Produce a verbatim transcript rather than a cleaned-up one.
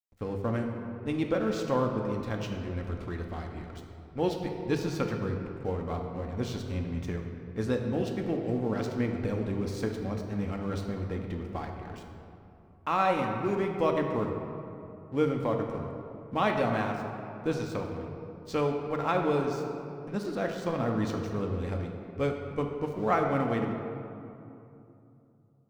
feel from it, then you better start with the intention of doing it for three to five years. Most people, this is such a great quote about the point, and this just came to me too, is that most people overestimate what they'll do with six months and they underestimate what they can do with five years. I am living fucking proof. Living fucking proof. My dumbass, this is so funny. So when I was, and this is actually something I researched really, really heavy, but, but before I went away to